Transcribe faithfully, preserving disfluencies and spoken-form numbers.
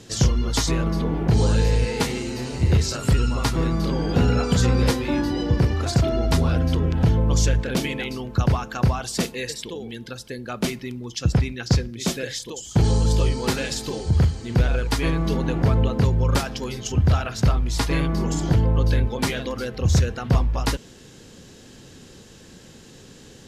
Eso no es cierto, güey. Es el firmamento. El rap sigue vivo, nunca estuvo muerto. No se termina y nunca va a acabarse esto. Mientras tenga vida y muchas líneas en mis textos. No estoy molesto, ni me arrepiento de cuando ando borracho e insultar hasta mis templos. No tengo miedo, retrocedan, van para atrás.